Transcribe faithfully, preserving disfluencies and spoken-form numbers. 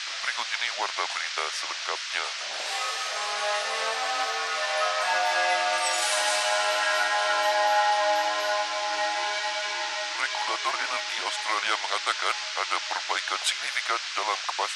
Berikut ini warta berita selengkapnya. Regulator energi Australia mengatakan ada perbaikan signifikan dalam kepastian